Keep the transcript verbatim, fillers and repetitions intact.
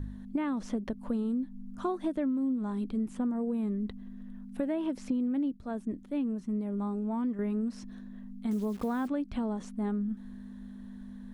"Now," said the Queen, "call hither Moonlight and Summer Wind, for they have seen many pleasant things in their long wanderings, and will gladly tell us them."